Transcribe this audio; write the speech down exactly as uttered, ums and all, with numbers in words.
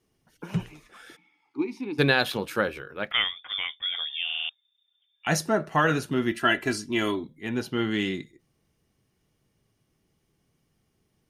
Gleason is the national treasure. Like, I spent part of this movie trying, because, you know, in this movie,